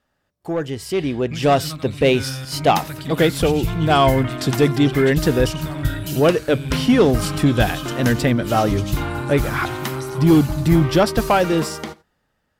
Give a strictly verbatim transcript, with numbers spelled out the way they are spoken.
gorgeous city with just the base stuff. Okay, so now to dig deeper into this, what appeals to that entertainment value? Like, do you do you justify this